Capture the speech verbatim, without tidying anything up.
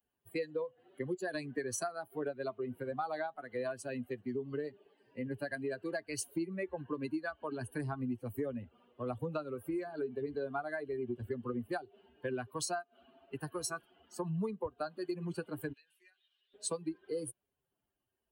Haciendo que muchas eran interesadas fuera de la provincia de Málaga para crear esa incertidumbre en nuestra candidatura, que es firme, comprometida por las tres administraciones, por la Junta de Andalucía, el Ayuntamiento de Málaga y la Diputación Provincial. Pero las cosas, estas cosas son muy importantes, tienen mucha trascendencia, son es